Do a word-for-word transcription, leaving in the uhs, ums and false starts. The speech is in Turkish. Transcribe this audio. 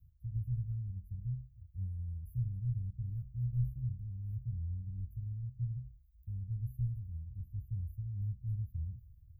Tabii ki de ben de bitirdim. Ee, sonra da R P yapmaya başlamadım ama yapamıyorum. Öyle bir yeteneğim yok ama e, böyle serverlarda işte şey olsun, modları falan